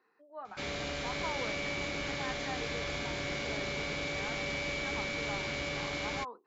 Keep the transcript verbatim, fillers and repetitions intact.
听过吧？然后我之前看他在一个地方是，然后正好遇到我，然后